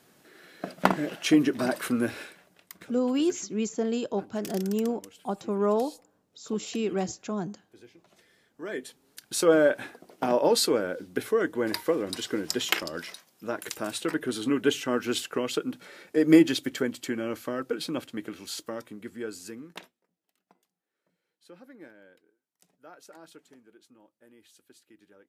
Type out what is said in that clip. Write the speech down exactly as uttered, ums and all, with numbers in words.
Uh, change it back from the... Louis recently opened a new Otoro sushi restaurant. Right. So uh, I'll also, uh, before I go any further, I'm just going to discharge that capacitor because there's no discharges across it, and it may just be twenty-two nanofarad, but it's enough to make a little spark and give you a zing. So having a, that's ascertained that it's not any sophisticated electronic